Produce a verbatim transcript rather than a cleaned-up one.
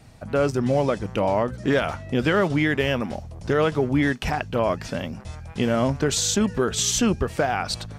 does. They're more like a dog. Yeah. You know, they're a weird animal. They're like a weird cat dog thing. You know, they're super, super fast.